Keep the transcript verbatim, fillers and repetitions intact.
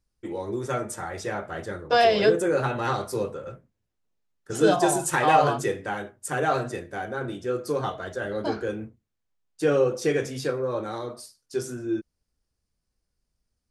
网络上查一下白酱怎么做，对，因为这个还蛮好做的。可是就是材料很简单，哦、材料很简单，那你就做好白酱以后，就跟、嗯、就切个鸡胸肉，然后就是